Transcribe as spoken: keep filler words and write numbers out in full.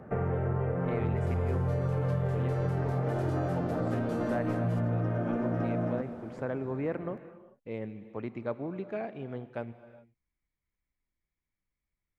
eh, le sirvió mucho un proyecto como secundario, o sea, algo que pueda impulsar al gobierno en política pública, y me encantó